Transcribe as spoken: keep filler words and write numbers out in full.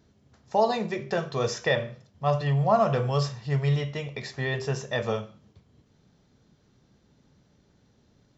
Falling victim to a scam must be one of the most humiliating experiences ever.